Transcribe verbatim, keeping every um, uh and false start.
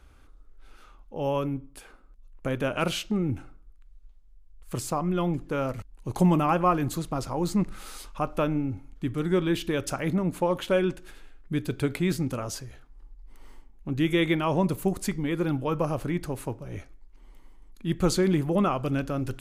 Und bei der ersten Versammlung der Kommunalwahl in Susmarshausen hat dann die Bürgerliste eine Zeichnung vorgestellt mit der türkisen Trasse. Und die geht genau hundertfünfzig Meter im Wolbacher Friedhof vorbei. Ich persönlich wohne aber nicht an der